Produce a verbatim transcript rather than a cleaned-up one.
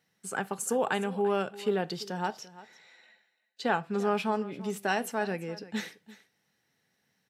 das einfach so eine hohe Fehlerdichte hat. Tja, müssen wir mal schauen, wie es da jetzt weitergeht.